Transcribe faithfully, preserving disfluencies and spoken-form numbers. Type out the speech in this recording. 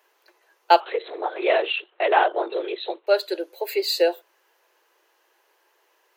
Après son mariage, elle a abandonné son poste de professeur.